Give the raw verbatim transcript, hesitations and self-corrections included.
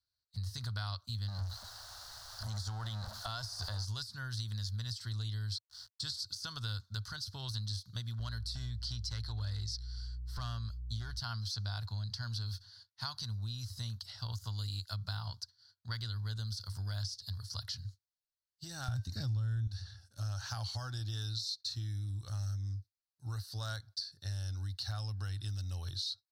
And think about even exhorting us as listeners, even as ministry leaders, just some of the, the principles and just maybe one or two key takeaways from your time of sabbatical in terms of how can we think healthily about regular rhythms of rest and reflection? Yeah, I think I learned uh, how hard it is to um, reflect and recalibrate in the noise.